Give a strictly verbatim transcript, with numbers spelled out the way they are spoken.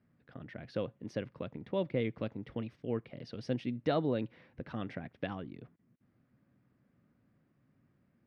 the contract. So instead of collecting twelve K, you're collecting twenty-four K. So essentially doubling the contract value.